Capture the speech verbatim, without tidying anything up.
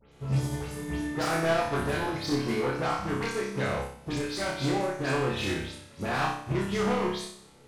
Time now for Dental Speaking with Doctor Vivek Go to discuss your dental issues. Now, here's your host,